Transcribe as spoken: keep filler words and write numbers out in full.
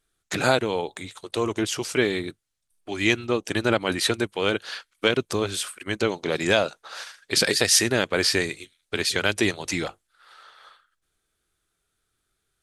Claro, y con todo lo que él sufre, pudiendo, teniendo la maldición de poder ver todo ese sufrimiento con claridad. Esa, esa escena me parece impresionante y emotiva.